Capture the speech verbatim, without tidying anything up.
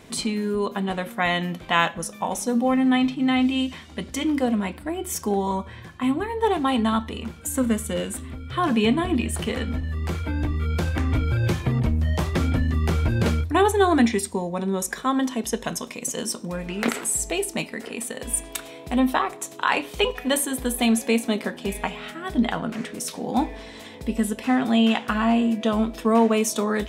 to another friend that was also born in nineteen ninety but didn't go to my grade school, I learned that I might not be. So this is how to be a nineties kid. When I was in elementary school, one of the most common types of pencil cases were these Space Maker cases. And in fact, I think this is the same Space Maker case I had in elementary school, because apparently I don't throw away storage